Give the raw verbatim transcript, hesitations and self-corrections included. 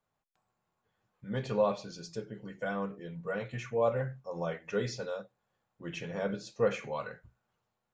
"Metylopsis" is typically found in brackish water, unlike "Dreissena", which inhabits fresh water.